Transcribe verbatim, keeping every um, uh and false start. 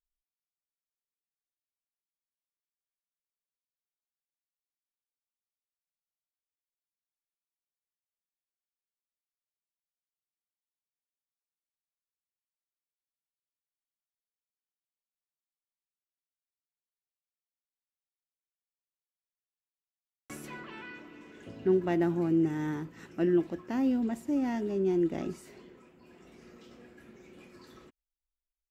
Nung panahon na malulungkot tayo, masaya, ganyan guys.